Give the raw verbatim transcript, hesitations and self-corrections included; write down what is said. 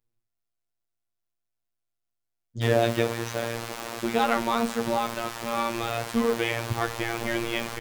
Yeah, I get what you're saying. We got our monster blog dot com uh, tour van parked down here in the infield.